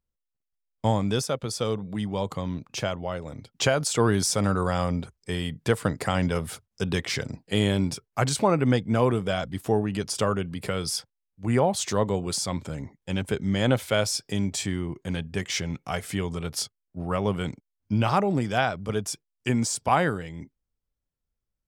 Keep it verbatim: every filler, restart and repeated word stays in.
On this episode, we welcome Chad Weiland. Chad's story is centered around a different kind of addiction. And I just wanted to make note of that before we get started because we all struggle with something. And if it manifests into an addiction, I feel that it's relevant. Not only that, but it's inspiring